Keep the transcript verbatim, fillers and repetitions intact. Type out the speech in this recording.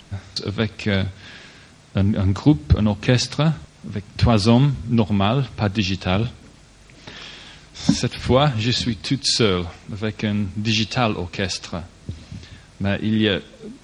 avec euh, un, un groupe, un orchestre, avec trois hommes, normal, pas digital. Cette fois, je suis toute seule avec un digital orchestre. Mais il y a